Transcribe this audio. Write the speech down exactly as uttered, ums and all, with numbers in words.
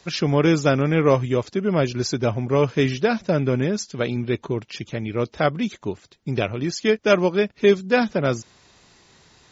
شمار زنان راه یافته به مجلس دهم را هجده تن دانست و این رکورد شکنی را تبریک گفت. این در حالی است که در واقع هفده تن از